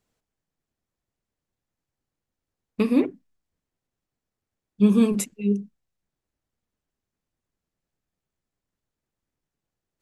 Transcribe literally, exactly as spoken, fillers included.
Ujú, ujú, sí.